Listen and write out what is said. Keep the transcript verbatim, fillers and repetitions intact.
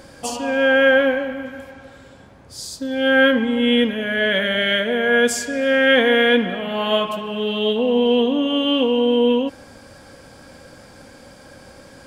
Semine senatus